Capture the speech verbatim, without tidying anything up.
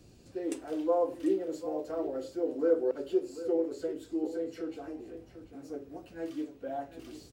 State. I love being in a small town where I still live, where my kids still go to the same school, same church I did. And it's like, what can I give back to this